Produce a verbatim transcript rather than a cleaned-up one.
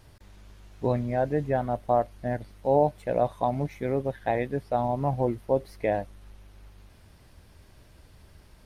بنیاد جانا پارتنرز اوه چراغ خاموش شروع به خرید سهام هول فودز کرد.